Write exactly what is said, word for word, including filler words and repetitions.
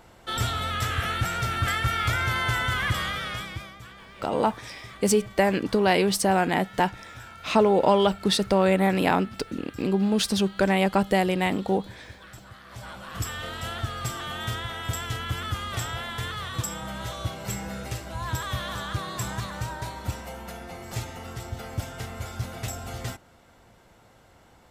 Ja sitten tulee just sellainen, että haluaa olla kuin se toinen ja on t- niin kuin mustasukkainen ja kateellinen, kun